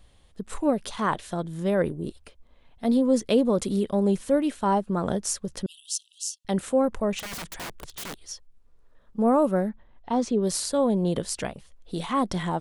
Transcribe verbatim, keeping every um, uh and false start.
The poor cat felt very weak, and he was able to eat only thirty-five mullets with tomato sauce and four portions of trout with cheese. Moreover, as he was so in need of strength, he had to have